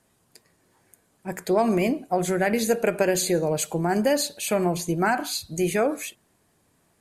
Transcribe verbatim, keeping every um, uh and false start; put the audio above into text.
Actualment, els horaris de preparació de les comandes són els dimarts, dijous...